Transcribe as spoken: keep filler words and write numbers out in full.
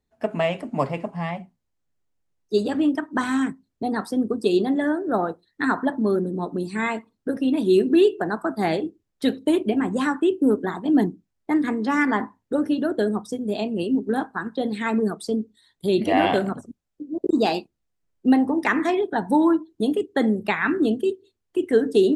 Cấp mấy? Cấp một hay cấp hai? Chị giáo viên cấp ba nên học sinh của chị nó lớn rồi, nó học lớp mười, mười một, mười hai, đôi khi nó hiểu biết và nó có thể trực tiếp để mà giao tiếp ngược lại với mình, nên thành ra là đôi khi đối tượng học sinh thì em nghĩ một lớp khoảng trên hai mươi học sinh, thì cái dạ. đối tượng học sinh như vậy mình cũng cảm thấy rất là vui. Những cái tình cảm, những cái cái cử chỉ